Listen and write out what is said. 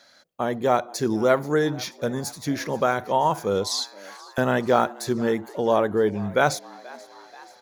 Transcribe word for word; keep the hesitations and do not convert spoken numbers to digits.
I got to leverage an institutional back office, and I got to make a lot of great investments.